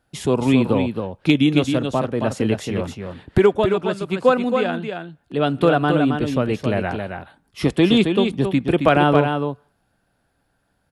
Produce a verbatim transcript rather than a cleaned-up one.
hizo ruido, ruido queriendo, queriendo ser parte de la selección. selección. Pero cuando, Pero cuando clasificó, clasificó al mundial, mundial levantó, levantó la mano y empezó, y empezó a, declarar. a declarar. Yo estoy, yo listo, estoy listo, yo estoy preparado. Yo estoy preparado